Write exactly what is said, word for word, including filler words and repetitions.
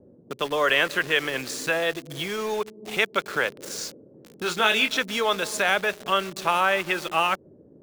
But the Lord answered him and said, "You hypocrites! Does not each of you on the Sabbath untie his ox